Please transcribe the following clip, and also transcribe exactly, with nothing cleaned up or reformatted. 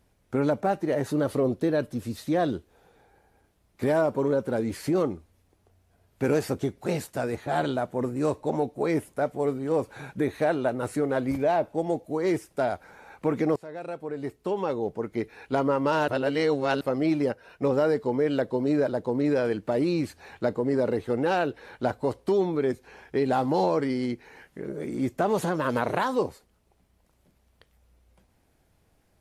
Pero la patria es una frontera artificial, creada por una tradición. Pero eso que cuesta dejarla, por Dios, cómo cuesta, por Dios, dejar la nacionalidad, cómo cuesta, porque nos agarra por el estómago, porque la mamá, la legua, la familia nos da de comer la comida, la comida del país, la comida regional, las costumbres, el amor, y, y estamos amarrados.